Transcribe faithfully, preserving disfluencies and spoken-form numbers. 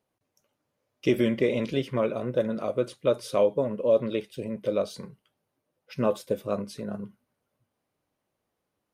Gewöhn dir endlich mal an, deinen Arbeitsplatz sauber und ordentlich zu hinterlassen, schnauzte Franz ihn an.